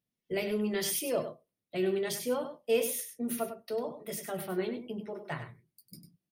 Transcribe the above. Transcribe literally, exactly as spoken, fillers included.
La il·luminació. La il·luminació és un factor d'escalfament important.